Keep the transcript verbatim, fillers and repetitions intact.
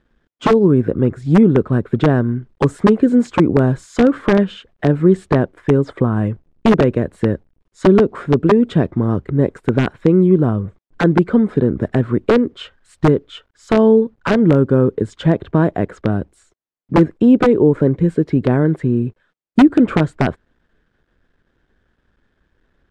Jewelry that makes you look like the gem, or sneakers and streetwear so fresh every step feels fly. eBay gets it. So look for the blue check mark next to that thing you love, and be confident that every inch, stitch, sole, and logo is checked by experts. With eBay Authenticity Guarantee, you can trust that